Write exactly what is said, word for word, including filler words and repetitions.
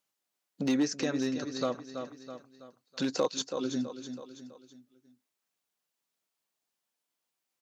دي بيس كام دي انت بتلعب؟ قلت لي تسعتاشر تلاتين.